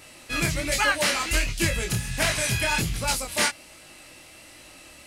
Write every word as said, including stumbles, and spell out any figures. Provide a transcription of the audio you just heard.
Living ain't the word I've been given. Heaven got classified.